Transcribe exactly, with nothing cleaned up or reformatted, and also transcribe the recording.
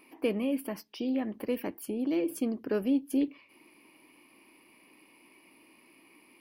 Fakte ne estas ĉiam tre facile sin provizi